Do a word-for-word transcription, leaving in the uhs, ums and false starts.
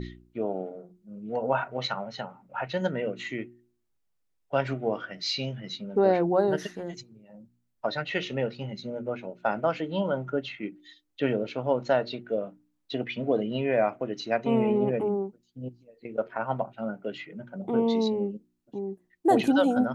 有我我我想了想，我还真的没有去关注过很新很新的歌手。对，我也是。那这几年好像确实没有听很新的歌手，反倒是英文歌曲，就有的时候在这个这个苹果的音乐啊，或者其他订阅音乐里，会听一些这个排行榜上的歌曲，那可能会有些新的。嗯，那听听。